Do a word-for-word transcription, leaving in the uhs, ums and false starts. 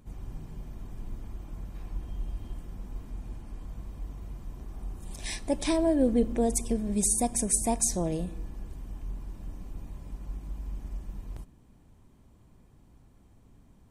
The camera will be put if we set successfully.